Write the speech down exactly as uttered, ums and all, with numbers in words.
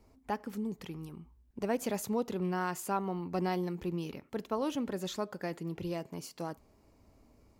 так и внутренним. Давайте рассмотрим на самом банальном примере. Предположим, произошла какая-то неприятная ситуация.